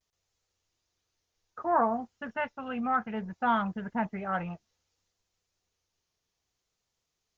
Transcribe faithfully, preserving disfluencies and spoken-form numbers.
Coral successfully marketed the song to the country audience.